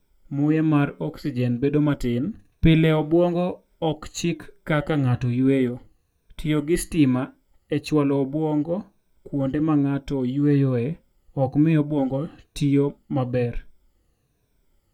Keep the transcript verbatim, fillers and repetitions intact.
muya mar oksijen bedo matin. Pile obwongo ok chik kaka ng'ato yueyo. Tiyo gi stima e chwalo obwongo kuonde ma ng'ato yueyoe ok miyo obwongo tiyo maber.